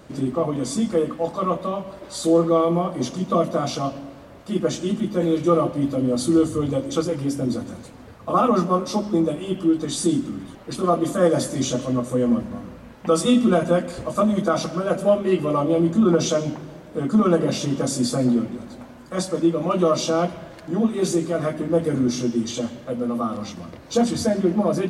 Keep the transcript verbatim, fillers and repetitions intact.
hogy a székelyek akarata, szorgalma és kitartása képes építeni és gyarapítani a szülőföldet és az egész nemzetet. A városban sok minden épült és szépült, és további fejlesztések vannak folyamatban. De az épületek, a felújítások mellett van még valami, ami különösen különlegessé teszi Szentgyörgyöt. Ez pedig a magyarság jól érzékelhető megerősödése ebben a városban. Sepsiszentgyörgy ma az egyik